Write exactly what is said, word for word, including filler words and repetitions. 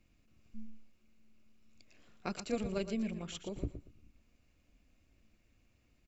актер владимир машков